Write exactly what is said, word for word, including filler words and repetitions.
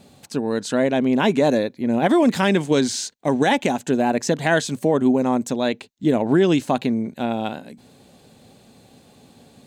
afterwards, right? I mean, I get it. You know, everyone kind of was a wreck after that, except Harrison Ford, who went on to, like, you know, really fucking... Uh,